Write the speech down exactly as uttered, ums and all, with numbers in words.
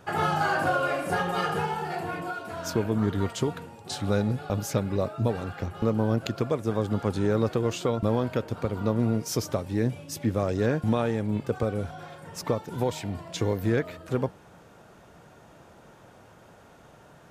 Sławomir Jurczuk, člen ansambla Małanka. Dla Małanki to bardzo ważna podія, dlatego że Małanka teper w nowym zestawie śpiewaje. Mają teper skład osiem człowiek. Trzeba